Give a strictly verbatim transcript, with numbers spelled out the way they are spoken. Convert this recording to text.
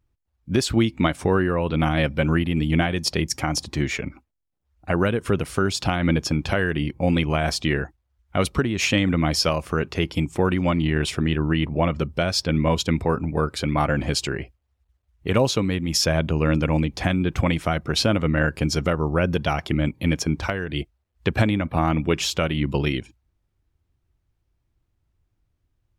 This week, my four-year-old and I have been reading the United States Constitution. I read it for the first time in its entirety only last year. I was pretty ashamed of myself for it taking forty-one years for me to read one of the best and most important works in modern history. It also made me sad to learn that only ten to twenty-five percent of Americans have ever read the document in its entirety, depending upon which study you believe.